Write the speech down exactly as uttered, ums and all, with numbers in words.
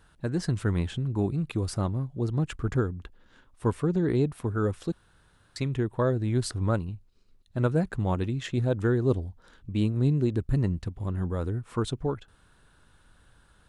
At this information, Go Inkyo-sama was much perturbed, for further aid for her affliction seemed to require the use of money, and of that commodity she had very little, being mainly dependent upon her brother for support.